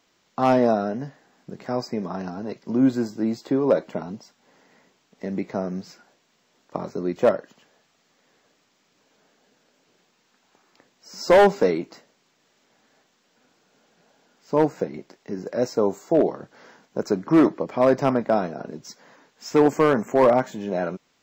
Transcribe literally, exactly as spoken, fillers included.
ion, the calcium ion, it loses these two electrons and becomes positively charged. Sulfate, sulfate is S O four. That's a group, a polyatomic ion. It's silver and four oxygen atoms.